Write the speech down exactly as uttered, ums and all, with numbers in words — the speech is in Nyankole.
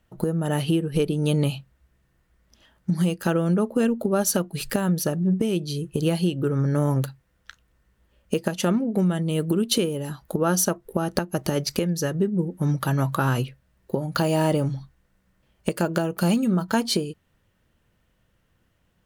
gwemara haihi rinyine. Muheekarondo oku erikubaasa kuhika aha mizabibu egi eri ahaiguru munonga, ekacwamu kuguma neegurukyera kubaasa kukwata akataagi k'emizabibu omu kanwa kaayo kwonka yaremwa, ekagarukaho enyuma kakye